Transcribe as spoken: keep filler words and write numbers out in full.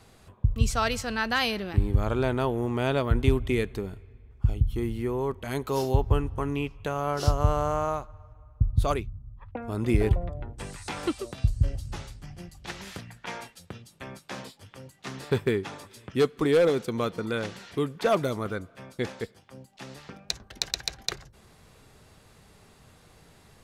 நீ சாரி சொன்னாதான் ஏறுவேன். நீ வரலன்னா உன் மேலே வண்டி விட்டு ஏற்றுவேன். ஐயோ டேங்கை ஓப்பன் பண்ணிட்டாடா. சாரி, வந்து ஏறு. எப்படி ஏற வச்சேன் பார்த்தல. குட் ஜாப் டா மதன்.